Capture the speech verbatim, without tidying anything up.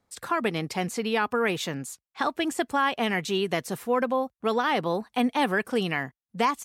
carbon intensity operations, helping supply energy that's affordable, reliable, and ever cleaner. That's